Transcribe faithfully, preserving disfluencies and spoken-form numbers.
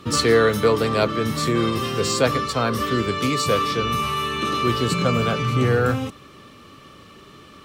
here and building up into the second time through the B section, which is coming up here